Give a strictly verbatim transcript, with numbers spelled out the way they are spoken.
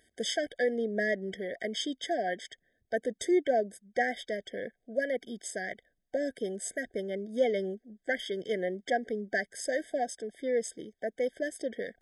The shot only maddened her, and she charged, but the two dogs dashed at her, one at each side, barking, snapping, and yelling, rushing in and jumping back so fast and furiously that they flustered her.